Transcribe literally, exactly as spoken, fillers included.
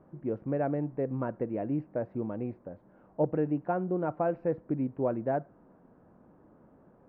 principios meramente materialistas y humanistas, o predicando una falsa espiritualidad